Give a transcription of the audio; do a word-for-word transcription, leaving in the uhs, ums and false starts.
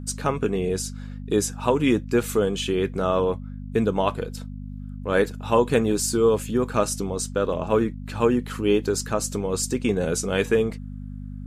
companies is how do you differentiate now in the market, right? How can you serve your customers better? How you how you create this customer stickiness? And I think